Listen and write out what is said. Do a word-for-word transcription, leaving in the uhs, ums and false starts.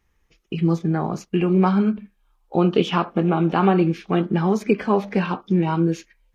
ich muss eine Ausbildung machen. Und ich habe mit meinem damaligen Freund ein Haus gekauft gehabt und wir haben das